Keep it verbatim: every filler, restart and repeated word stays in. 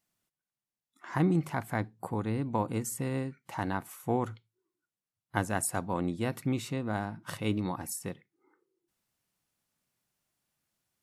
همین تفکره باعث تنفر از عصبانیت میشه و خیلی مؤثره.